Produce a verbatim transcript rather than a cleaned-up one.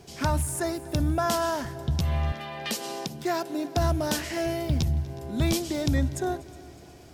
How safe am I? Got me by my hand, leaned in and took